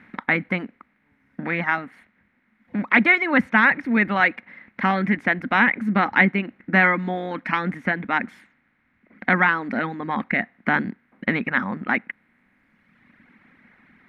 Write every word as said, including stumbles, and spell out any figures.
I think we have... I don't think we're stacked with, like, talented centre-backs, but I think there are more talented centre-backs around and on the market than Inigo Allen. Like,